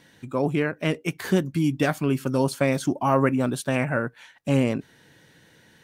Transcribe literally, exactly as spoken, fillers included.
go here, and it could be definitely for those fans who already understand her and